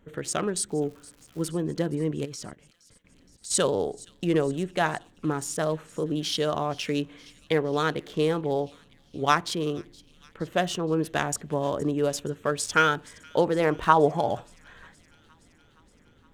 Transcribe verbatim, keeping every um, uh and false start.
for summer school was when the W N B A started. So, you know, you've got myself, Felicia Autry, and Rolanda Campbell watching professional women's basketball in the U S for the first time over there in Powell Hall.